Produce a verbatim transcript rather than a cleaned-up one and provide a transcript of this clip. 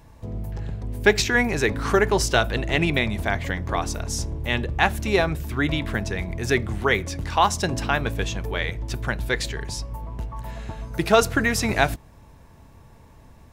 Fixturing is a critical step in any manufacturing process, and F D M three D printing is a great, cost and time efficient way to print fixtures. Because producing F